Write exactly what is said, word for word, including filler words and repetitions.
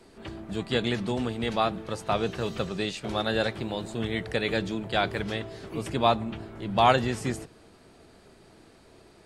जो कि अगले दो महीने बाद प्रस्तावित है उत्तर प्रदेश में। माना जा रहा है कि मानसून हिट करेगा जून के आखिर में, उसके बाद बाढ़ जैसी